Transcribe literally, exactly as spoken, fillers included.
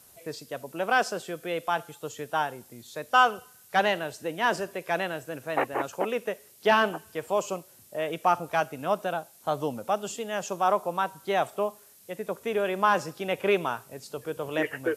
έκθεση και από πλευρά σας, η οποία υπάρχει στο σιρτάρι της ΕΤΑΔ. Κανένας δεν νοιάζεται, κανένας δεν φαίνεται να ασχολείται και αν και εφόσον ε, υπάρχουν κάτι νεότερα θα δούμε. Πάντως είναι ένα σοβαρό κομμάτι και αυτό, γιατί το κτίριο ρημάζει και είναι κρίμα, έτσι το οποίο το βλέπουμε